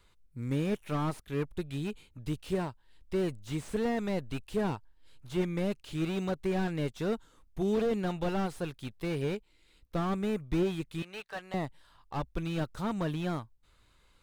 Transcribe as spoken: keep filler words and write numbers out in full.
में ट्रांसक्रिप्ट गी दिक्खेआ ते जिसलै में दिक्खेआ जे में खीरी मतेहानै च पूरे नंबर हासल कीते हे तां में बेयकीनी कन्नै अपनियां अक्खां मलियां।